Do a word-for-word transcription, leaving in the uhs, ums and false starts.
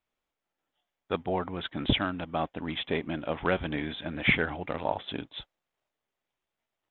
The board was concerned about the restatement of revenues and the shareholder lawsuits.